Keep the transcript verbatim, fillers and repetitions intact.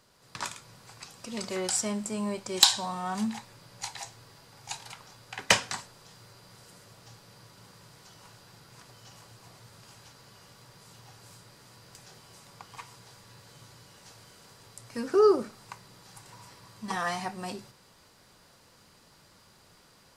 Gonna do the same thing with this one. Woohoo! Now I have my